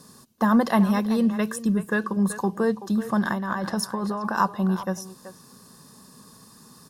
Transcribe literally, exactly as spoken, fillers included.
Damit einhergehend wächst die Bevölkerungsgruppe, die von einer Altersvorsorge abhängig ist.